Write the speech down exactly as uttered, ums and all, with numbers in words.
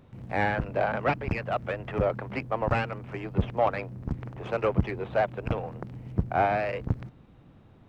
and I'm uh, wrapping it up into a complete memorandum for you this morning to send over to you this afternoon. Uh,